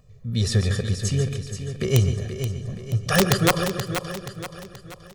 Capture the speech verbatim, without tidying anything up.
Wie soll ich eine Beziehung beenden? Und da habe ich wirklich